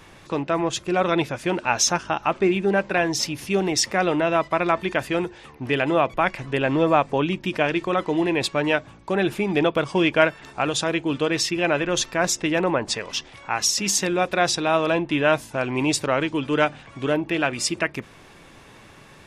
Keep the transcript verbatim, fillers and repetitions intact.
Contamos que la organización Asaja ha pedido una transición escalonada para la aplicación de la nueva P A C, de la nueva Política Agrícola Común en España, con el fin de no perjudicar a los agricultores y ganaderos castellano-manchegos. Así se lo ha trasladado la entidad al ministro de Agricultura durante la visita que